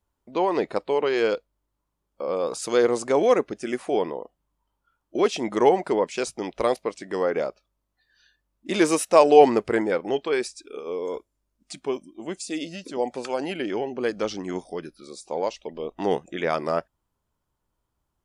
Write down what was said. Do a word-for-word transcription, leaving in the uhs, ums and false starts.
Доны, которые э, свои разговоры по телефону очень громко в общественном транспорте говорят. Или за столом, например. Ну, то есть, э, типа, вы все идите, вам позвонили, и он, блядь, даже не выходит из-за стола, чтобы... Ну, или она...